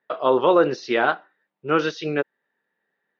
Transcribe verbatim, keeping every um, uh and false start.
El valencià no és assignatura.